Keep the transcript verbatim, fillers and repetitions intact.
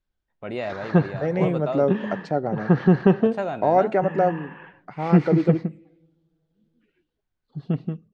बढ़िया है भाई बढ़िया। नहीं और नहीं बताओ। मतलब अच्छा गाना है। अच्छा गाना है और ना। क्या मतलब, हाँ कभी कभी